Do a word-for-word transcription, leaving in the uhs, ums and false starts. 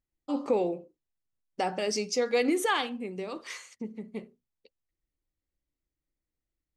Álcool. Dá pra gente organizar, entendeu?